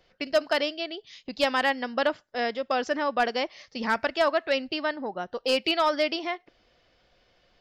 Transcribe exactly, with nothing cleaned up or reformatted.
तो हम करेंगे नहीं क्योंकि हमारा नंबर ऑफ जो पर्सन है वो बढ़ गए। तो यहाँ पर क्या होगा ट्वेंटी वन होगा, तो एटीन ऑलरेडी है